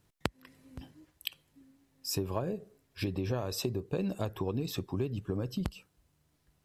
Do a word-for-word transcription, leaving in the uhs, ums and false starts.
C'est vrai, j'ai déjà assez de peine à tourner ce poulet diplomatique.